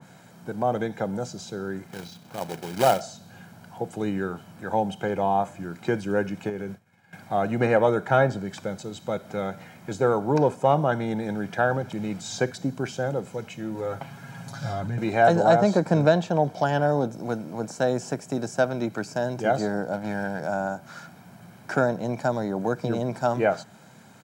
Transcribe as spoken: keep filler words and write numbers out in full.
the amount of income necessary is probably less. Hopefully your, your home's paid off, your kids are educated. Uh, you may have other kinds of expenses, but uh, is there a rule of thumb? I mean, in retirement, you need sixty percent of what you uh, uh, maybe had I, I think a conventional planner would, would, would say sixty to seventy percent yes. of your, of your uh, current income or your working your, income. Yes.